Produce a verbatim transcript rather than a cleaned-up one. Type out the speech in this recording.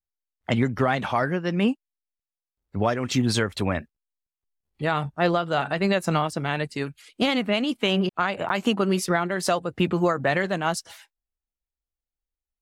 and you grind harder than me, why don't you deserve to win? Yeah, I love that. I think that's an awesome attitude. And if anything, I, I think when we surround ourselves with people who are better than us,